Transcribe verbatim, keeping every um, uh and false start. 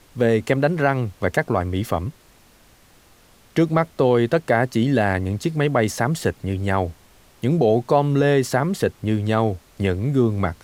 về kem đánh răng và các loại mỹ phẩm. Trước mắt tôi tất cả chỉ là những chiếc máy bay xám xịt như nhau, những bộ com lê xám xịt như nhau, những gương mặt